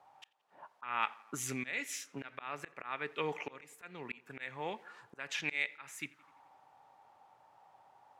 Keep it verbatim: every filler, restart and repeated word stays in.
A zmes na báze práve toho chloristanu lítneho začne asi